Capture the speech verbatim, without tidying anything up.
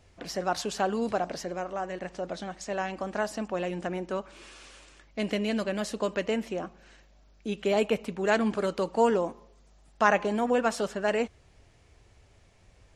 preservar su salud, para preservarla del resto de personas que se la encontrasen, pues el Ayuntamiento, entendiendo que no es su competencia y que hay que estipular un protocolo para que no vuelva a suceder esto,